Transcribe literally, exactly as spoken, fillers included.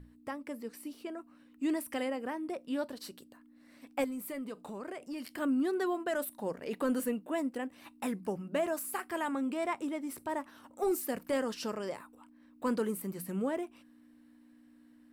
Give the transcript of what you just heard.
tanques de oxígeno y una escalera grande y otra chiquita. El incendio corre y el camión de bomberos corre, y cuando se encuentran, el bombero saca la manguera y le dispara un certero chorro de agua. Cuando el incendio se muere,